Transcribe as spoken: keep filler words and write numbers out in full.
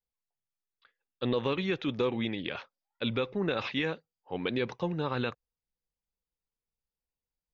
النظرية الداروينية: الباقون أحياء هم من يبقون على